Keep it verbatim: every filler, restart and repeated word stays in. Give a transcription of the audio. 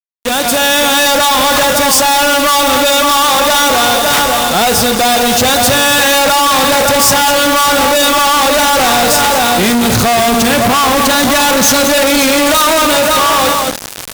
مادر از برکت ارادت سلمان به مادر است این خاک پاک اگر شده ایران